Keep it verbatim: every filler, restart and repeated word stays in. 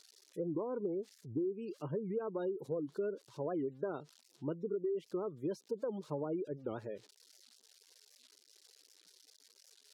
इंदौर में देवी अहिल्याबाई होलकर हवाई अड्डा मध्य प्रदेश का व्यस्ततम हवाई अड्डा है।